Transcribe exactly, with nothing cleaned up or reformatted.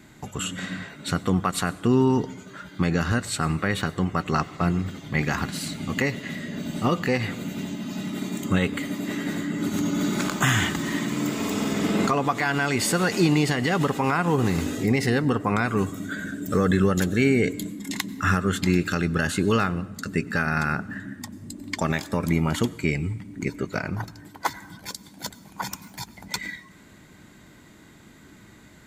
fokus seratus empat puluh satu megahertz sampai seratus empat puluh delapan megahertz. Oke. Oke. Baik. Kalau pakai analiser ini saja berpengaruh nih. Ini saja berpengaruh. Kalau di luar negeri harus dikalibrasi ulang ketika konektor dimasukin gitu kan.